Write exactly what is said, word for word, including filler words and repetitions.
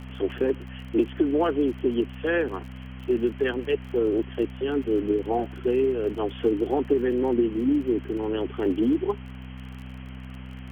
sont faites. Et ce que moi j'ai essayé de faire, c'est de permettre aux chrétiens de, de rentrer dans ce grand événement d'église que l'on est en train de vivre.